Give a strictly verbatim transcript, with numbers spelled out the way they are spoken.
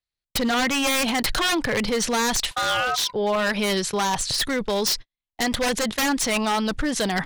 Thénardier had conquered his last foes, or his last scruples, and was advancing on the prisoner.